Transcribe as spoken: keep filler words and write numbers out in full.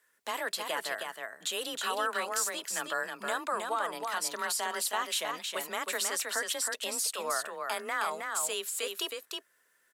Better together. Better together. J D Power ranks Sleep Number number, number number one in customer, in customer satisfaction, satisfaction with mattresses, with mattresses purchased, purchased in-store. In-store. And now, and now save fifty percent